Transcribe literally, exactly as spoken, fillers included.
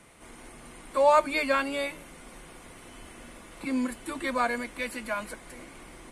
तो अब ये जानिए कि मृत्यु के बारे में कैसे जान सकते हैं।